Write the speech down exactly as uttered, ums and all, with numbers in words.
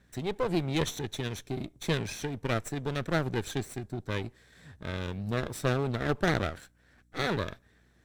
Czy nie powiem jeszcze ciężkiej, cięższej pracy, bo naprawdę wszyscy tutaj no, są na oparach. Ale